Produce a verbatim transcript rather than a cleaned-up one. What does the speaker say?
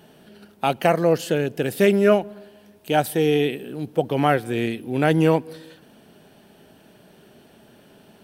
a Carlos Treceño, que hace un poco más de un año